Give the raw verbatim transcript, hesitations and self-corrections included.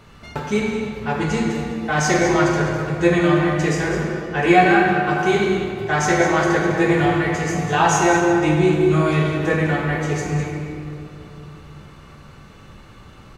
Akhil, Abhijit, Rajasekhar master ఇద్దరిని nominate చేశాడు. Haryana, Akhil, Rajasekhar master ఇద్దరిని నామినేట్ చేసింది. లాస్యా, దివి, నోయల్ ఇద్దరిని నామినేట్ చేసింది.